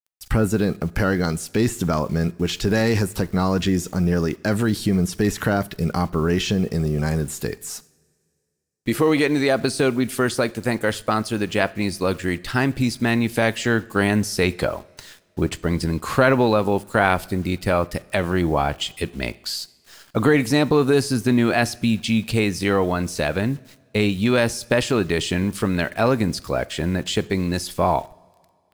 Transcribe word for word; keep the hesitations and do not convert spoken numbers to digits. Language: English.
As president of Paragon Space Development, which today has technologies on nearly every human spacecraft in operation in the United States. Before we get into the episode, we'd first like to thank our sponsor, the Japanese luxury timepiece manufacturer, Grand Seiko, which brings an incredible level of craft and detail to every watch it makes. A great example of this is the new S B G K zero one seven, a U S special edition from their Elegance collection that's shipping this fall.